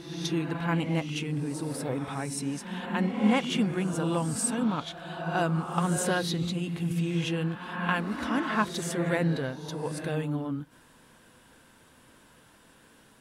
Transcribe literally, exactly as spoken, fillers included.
to the planet Neptune, who is also in Pisces. And Neptune brings along so much um, uncertainty, confusion, and we kind of have to surrender to what's going on.